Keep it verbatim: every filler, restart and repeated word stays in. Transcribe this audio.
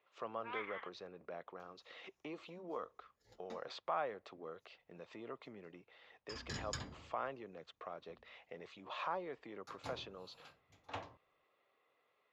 from underrepresented backgrounds. If you work or aspire to work in the theater community, this can help you find your next project. And if you hire theater professionals,